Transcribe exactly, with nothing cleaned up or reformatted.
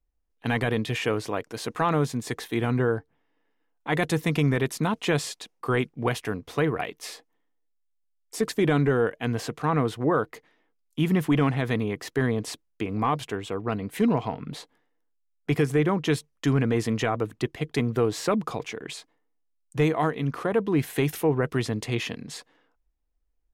and I got into shows like The Sopranos and Six Feet Under, I got to thinking that it's not just great Western playwrights. Six Feet Under and The Sopranos work even if we don't have any experience being mobsters or running funeral homes, because they don't just do an amazing job of depicting those subcultures. They are incredibly faithful representations